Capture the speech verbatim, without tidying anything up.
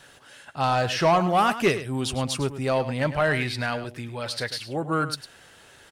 Uh, Sean Lockett, who was once with the Albany Empire, he's now with the West Texas Warbirds.